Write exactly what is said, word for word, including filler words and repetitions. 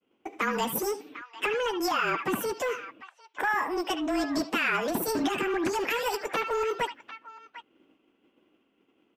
Tahu gak sih? Kamu lagi apa sih tuh? Kok ngikat duit di tali sih? Udah kamu diem, ayo ikut aku ngumpet.